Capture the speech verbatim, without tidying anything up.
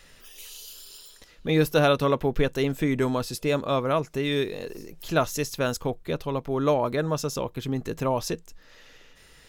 Men just det här att hålla på och peta in fyrdomarsystem överallt, det är ju klassiskt svensk hockey, att hålla på och laga en massa saker som inte är trasigt.